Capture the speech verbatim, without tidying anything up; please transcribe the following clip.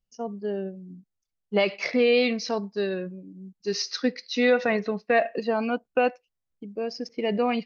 sorte de, il a créé une sorte de, de structure. Enfin, ils ont fait, j'ai un autre pote qui bosse aussi là-dedans. Ils